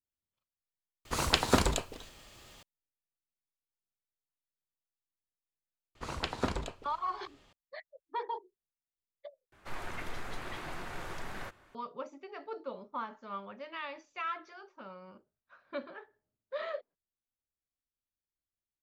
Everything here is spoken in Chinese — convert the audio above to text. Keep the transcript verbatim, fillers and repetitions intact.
我我是真的不懂化妆，我在那儿瞎折腾。